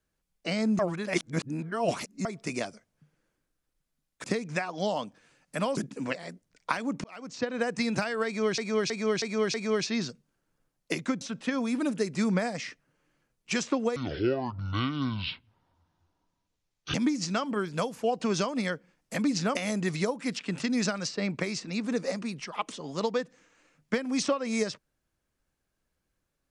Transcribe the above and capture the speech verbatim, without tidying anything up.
and they're all right together. Take that long. And also, I would I would set it at the entire regular, regular, regular, regular, regular season. It could so too, even if they do mesh. Just the way Harden is. Embiid's numbers, no fault to his own here. Embiid's numbers, and if Jokic continues on the same pace, and even if Embiid drops a little bit, Ben, we saw the E S P N